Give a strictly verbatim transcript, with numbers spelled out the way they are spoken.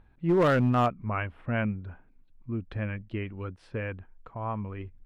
"You are not my friend," Lieutenant Gatewood said calmly.